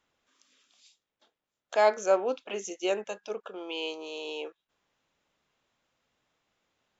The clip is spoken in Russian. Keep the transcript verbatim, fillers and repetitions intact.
как зовут президента туркмении